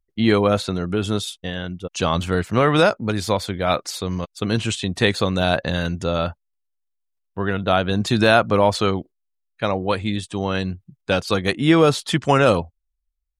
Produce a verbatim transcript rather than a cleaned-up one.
E O S and their business. And uh, John's very familiar with that, but he's also got some uh, some interesting takes on that. And uh, we're going to dive into that, but also kind of what he's doing that's like an E O S two point oh